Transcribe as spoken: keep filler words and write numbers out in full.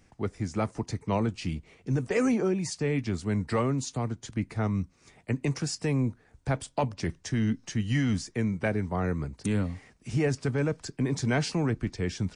with his love for technology in the very early stages when drones started to become an interesting, perhaps, object to, to use in that environment. Yeah. He has developed an international reputation